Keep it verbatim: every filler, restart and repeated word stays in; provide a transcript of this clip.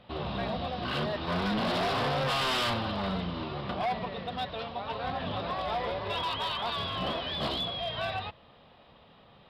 Oh, porque también tenemos que